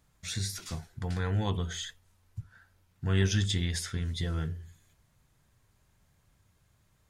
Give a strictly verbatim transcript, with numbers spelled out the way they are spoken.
Wszystko, bo moja młodość, moje życie jest twoim dziełem.